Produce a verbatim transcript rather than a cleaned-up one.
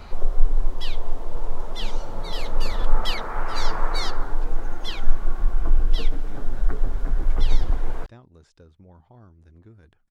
Doubtless does more harm than good.